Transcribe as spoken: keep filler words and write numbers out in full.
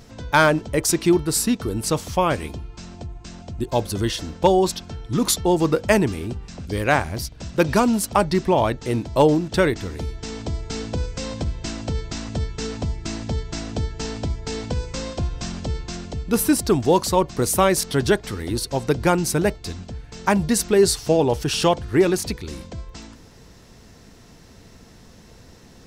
and execute the sequence of firing. The observation post looks over the enemy, whereas the guns are deployed in own territory. The system works out precise trajectories of the gun selected and displays fall of a shot realistically.